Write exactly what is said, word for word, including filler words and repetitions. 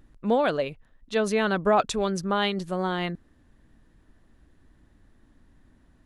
Morally, Josiana brought to one's mind the line,